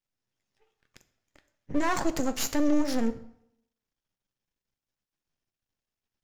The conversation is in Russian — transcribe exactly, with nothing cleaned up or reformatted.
Нахуй ты вообще-то нужен?